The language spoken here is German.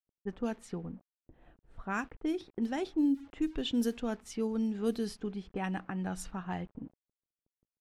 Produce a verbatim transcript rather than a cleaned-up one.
Situation. Frag dich, in welchen typischen Situationen würdest du dich gerne anders verhalten?